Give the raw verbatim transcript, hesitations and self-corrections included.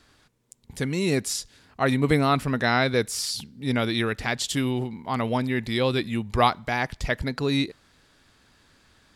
To me, it's, are you moving on from a guy that's, you know, that you're attached to on a one-year deal that you brought back technically